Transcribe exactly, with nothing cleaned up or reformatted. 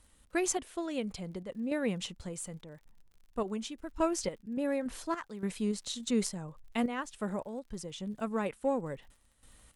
Grace had fully intended that Miriam should play center, but when she proposed it, Miriam flatly refused to do so and asked for her old position of right forward.